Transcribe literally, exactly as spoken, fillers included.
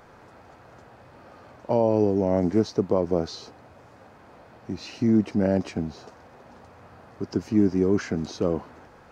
all along just above us. These huge mansions with the view of the ocean. So